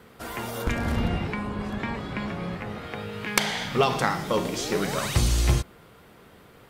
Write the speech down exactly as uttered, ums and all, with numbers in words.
Block time, focus, here we go.